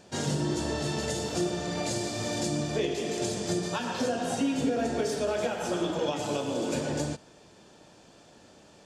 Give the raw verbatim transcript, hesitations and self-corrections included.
Vedi, anche la zingara e questo ragazzo hanno trovato l'amore.